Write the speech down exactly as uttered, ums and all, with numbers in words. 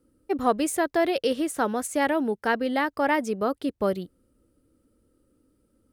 ଭବିଷ୍ୟତରେ ଏହି ସମସ୍ୟାର ମୁକାବିଲା କରାଯିବ କିପରି?